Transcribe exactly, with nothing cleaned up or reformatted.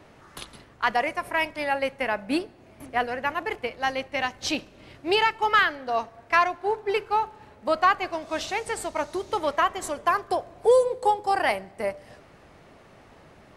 Ad Aretha Franklin la lettera B e a Loredana Bertè la lettera C. Mi raccomando, caro pubblico, votate con coscienza e soprattutto votate soltanto un concorrente.